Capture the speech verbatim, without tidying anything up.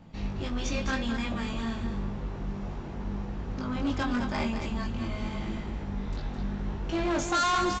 ยังไม่ใช่ตอนนี้ได้ไหมอ่ะเราไม่มีกำลังใจจริงๆอ่ะแกแกอย่าเศร้า